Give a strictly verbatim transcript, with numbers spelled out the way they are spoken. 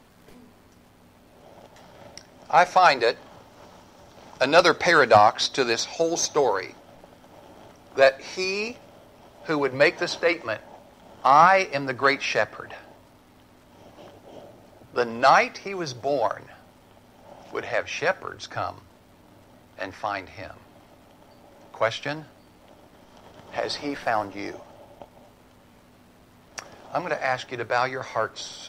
I find it another paradox to this whole story that he who would make the statement, I am the great shepherd, the night he was born would have shepherds come and find him. Question, has he found you? I'm going to ask you to bow your hearts